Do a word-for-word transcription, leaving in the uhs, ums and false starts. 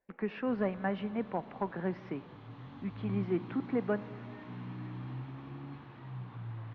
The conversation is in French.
Quelque chose à imaginer pour progresser. Utilisez toutes les bonnes